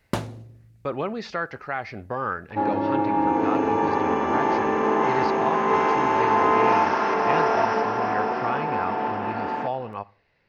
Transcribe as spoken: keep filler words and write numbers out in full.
But when we start to crash and burn and go hunting for God and wisdom and direction, it is often too late in the game, and often we are crying out when we have fallen off